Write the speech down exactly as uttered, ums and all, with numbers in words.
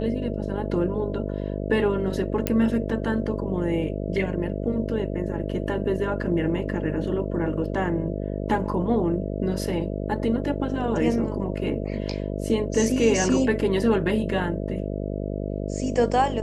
y le pasan a todo el mundo, pero no sé por qué me afecta tanto como de llevarme al punto de pensar que tal vez deba cambiarme de carrera solo por algo tan, tan común, no sé. ¿A ti no te ha pasado eso? Entiendo. Como que sientes Sí, que algo sí, pequeño se vuelve gigante. sí, total.